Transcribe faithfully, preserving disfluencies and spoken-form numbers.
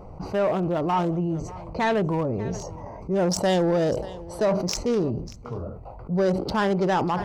fell under a lot of these categories. You know what I'm saying? With self-esteem, correct. With trying to get out my